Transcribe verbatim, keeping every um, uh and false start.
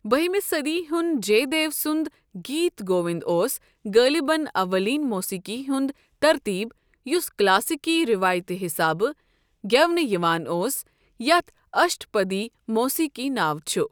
بٔہِمہِ صٔدی ہُنٛد جے دیو سُنٛد گیت گووند اوس غٲلباً اولین موسیقی ہُنٛد ترتیب یُس کلاسیکی رِوایتہِ حسابہٕ گٮ۪ونہٕ یِوان اوس یتھ اشٹپدی موسیقی ناو چھُ۔